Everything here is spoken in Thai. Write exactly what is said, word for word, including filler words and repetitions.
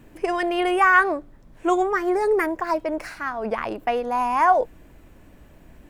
พี่วันนี้หรือยังรู้ไหมเรื่องนั้นกลายเป็นข่าวใหญ่ไปแล้ว